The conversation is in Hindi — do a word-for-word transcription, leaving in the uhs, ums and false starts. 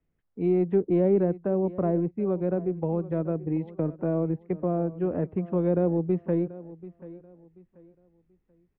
ये जो एआई रहता है वो प्राइवेसी वगैरह भी बहुत ज़्यादा ब्रीच करता है, और इसके पास जो एथिक्स वगैरह है वो भी सही